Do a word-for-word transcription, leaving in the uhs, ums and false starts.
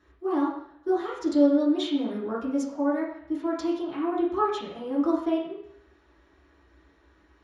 Well, we'll have to do a little missionary work in this quarter before taking our departure, eh, Uncle Phaeton?